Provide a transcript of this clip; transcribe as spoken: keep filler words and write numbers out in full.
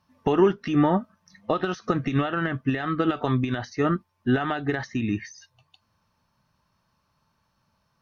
Por último, otros continuaron empleando la combinación Lama gracilis.